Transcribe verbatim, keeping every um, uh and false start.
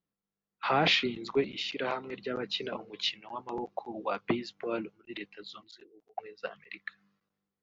hashinzwe ishyirahamwe ry'abakina umukino w'amaboko wa Baseball muri Leta Zunze Ubumwe za Amerika